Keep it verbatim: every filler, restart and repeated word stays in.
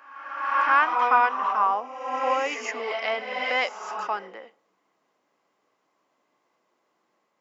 Tan Tarn How, Hoey Choo and Babes Conde.